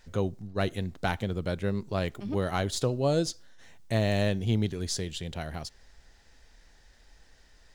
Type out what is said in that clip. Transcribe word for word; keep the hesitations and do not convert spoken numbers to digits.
go right in back into the bedroom, like mm-hmm. where I still was. And he immediately saged the entire house.